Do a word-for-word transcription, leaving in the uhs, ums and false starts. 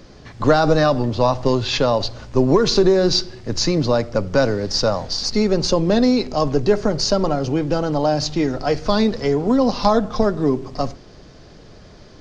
grabbing albums off those shelves. The worse it is, it seems like the better it sells. Stephen, so many of the different seminars we've done in the last year, I find a real hardcore group of